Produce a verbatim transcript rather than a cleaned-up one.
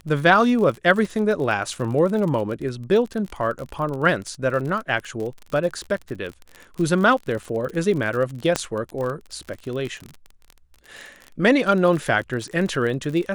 The value of everything that lasts for more than a moment is built in part upon rents that are not actual but expectative, whose amount, therefore, is a matter of guesswork or speculation. Many unknown factors enter into the